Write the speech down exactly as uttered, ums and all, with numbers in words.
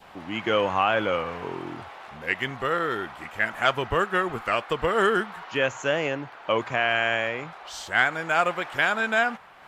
We go high-low. Megan Berg. You can't have a burger without the Berg. Just saying. Okay. Shannon out of a cannon and...